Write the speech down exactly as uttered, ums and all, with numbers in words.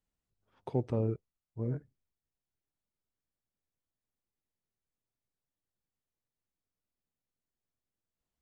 Quand t'as... Ouais.